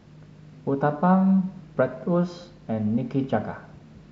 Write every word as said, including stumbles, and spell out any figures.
Uthapam Bratwurst and Nikujaga